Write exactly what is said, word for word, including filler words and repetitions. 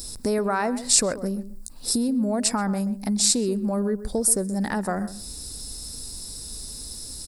They arrived shortly, he more charming and she more repulsive than ever.